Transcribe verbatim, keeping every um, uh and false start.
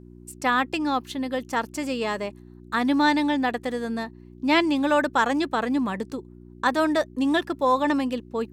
Starting ഓപ്ഷനുകൾ ചർച്ച ചെയ്യാതെ അനുമാനങ്ങൾ നടത്തരുതെന്ന് ഞാൻ നിങ്ങളോട് പറഞ്ഞു പറഞ്ഞു മടുത്തു. അതോണ്ട് നിങ്ങൾക്ക് പോകണമെങ്കിൽ പൊയ്‌ക്കോ.